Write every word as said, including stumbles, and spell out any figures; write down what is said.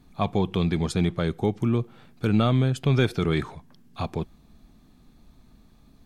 Από τον Δημοσθένη Παϊκόπουλο περνάμε στον δεύτερο ήχο. Από